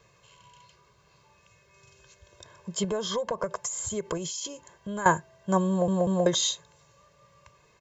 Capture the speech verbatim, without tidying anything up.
У тебя жопа как все поищи на нам больше